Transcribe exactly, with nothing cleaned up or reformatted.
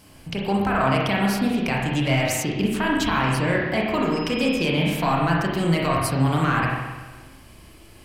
che con parole che hanno significati diversi. Il franchiser è colui che detiene il format di un negozio monomarca.